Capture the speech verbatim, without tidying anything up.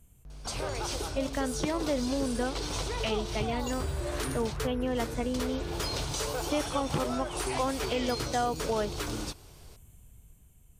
El campeón del mundo, el italiano Eugenio Lazzarini, se conformó con el octavo puesto.